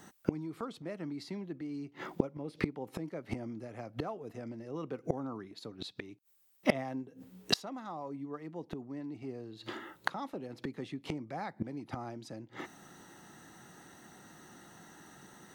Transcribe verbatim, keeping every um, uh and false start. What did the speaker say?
When you first met him, he seemed to be what most people think of him that have dealt with him, and a little bit ornery, so to speak. And somehow you were able to win his confidence because you came back many times and